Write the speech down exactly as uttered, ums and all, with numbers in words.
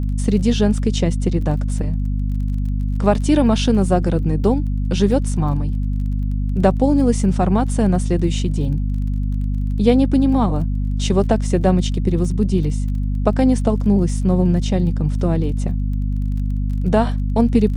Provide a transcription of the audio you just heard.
среди женской части редакции. Квартира, машина, загородный дом, живет с мамой. Дополнилась информация на следующий день. Я не понимала, чего так все дамочки перевозбудились, пока не столкнулась с новым начальником в туалете. Да, он перепутал.